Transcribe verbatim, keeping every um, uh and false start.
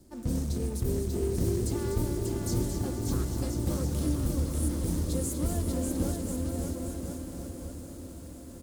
Just look, just look.